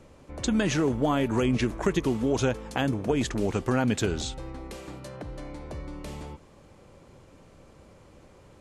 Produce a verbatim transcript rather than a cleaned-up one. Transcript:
to measure a wide range of critical water and wastewater parameters.